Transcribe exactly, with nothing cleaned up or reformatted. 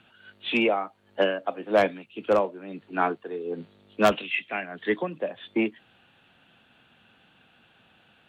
sia eh, a Betlemme che però ovviamente in altre, in altre città, in altri contesti.